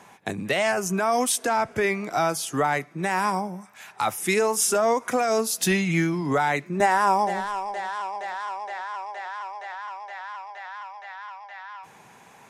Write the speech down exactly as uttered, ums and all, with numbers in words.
And there's no stopping us right now. I feel so close to you right now. now, now, now.